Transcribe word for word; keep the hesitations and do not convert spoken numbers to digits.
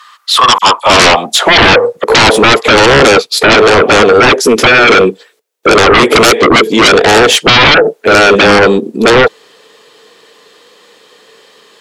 sort of a um, tour across North Carolina, started out down in Lexington, and then I reconnected with you in Asheboro, and um, now